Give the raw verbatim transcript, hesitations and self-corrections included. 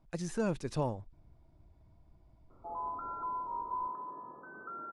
I deserved it all.